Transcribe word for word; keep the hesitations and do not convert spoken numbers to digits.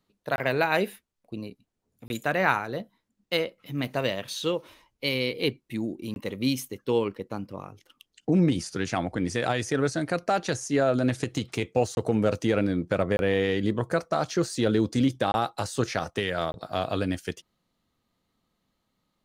tra real life, quindi vita reale, e metaverso, e, e più interviste, talk e tanto altro. Un misto, diciamo, quindi se hai sia la versione cartacea sia l'N F T che posso convertire nel, per avere il libro cartaceo, sia le utilità associate all'N F T.